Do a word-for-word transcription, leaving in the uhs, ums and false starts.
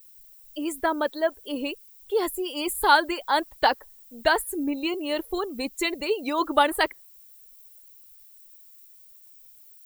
ਇਸ ਦਾ ਮਤਲਬ ਇਹ ਕੀ ਅਸੀਂ ਇਸ ਸਾਲ ਦੇ ਅੰਤ ਤੱਕ ਦਸ ਮਿਲੀਅਨ ਈਅਰਫੋਨ ਵੇਚਣ ਦੇ ਯੋਗ ਬਣ ਸਕ